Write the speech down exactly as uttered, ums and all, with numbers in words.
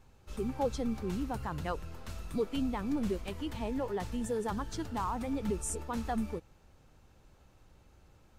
khiến cô trân quý và cảm động. Một tin đáng mừng được ekip hé lộ là teaser ra mắt trước đó đã nhận được sự quan tâm của